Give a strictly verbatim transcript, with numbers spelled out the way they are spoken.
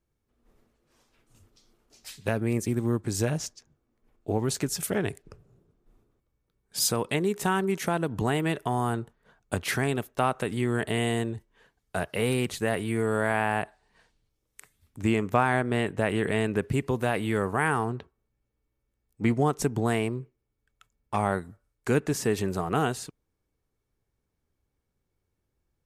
That means either we're possessed or we're schizophrenic. So anytime you try to blame it on a train of thought that you were in, an age that you were at, the environment that you're in, the people that you're around, we want to blame our good decisions on us.